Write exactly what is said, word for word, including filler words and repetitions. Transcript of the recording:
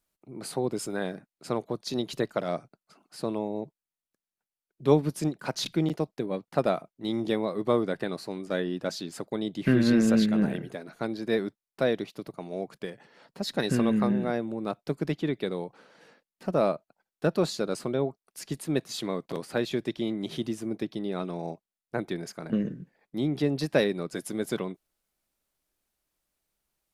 まそうですね。そのこっちに来てから、その動物に、家畜にとってはただ人間は奪うだけの存在だし、そこに理うん不尽さしかないみうんたいな感じで訴える人とかも多くて、確かにうんその考うん。えも納得できるけど、ただ、だとしたらそれを突き詰めてしまうと、最終的にニヒリズム的に、あの、なんていうんですかね、うんうん。人間自体の絶滅論